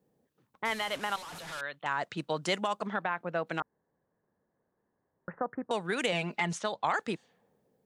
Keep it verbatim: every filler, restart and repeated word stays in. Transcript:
and that it meant a lot to her that people did welcome her back with open arms. We're still people rooting and still are people